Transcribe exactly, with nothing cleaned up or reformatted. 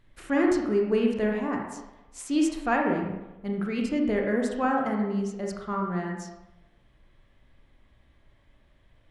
frantically waved their hats, ceased firing, and greeted their erstwhile enemies as comrades.